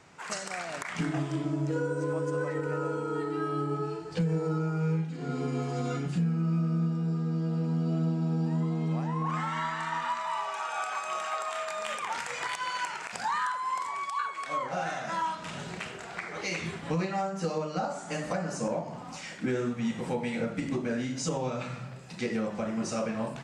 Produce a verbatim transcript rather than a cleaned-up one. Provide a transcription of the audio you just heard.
Canon. Sponsored by Moving on to our last and final song, we'll be performing a Pitbull medley, so uh, to get your body moves up and all.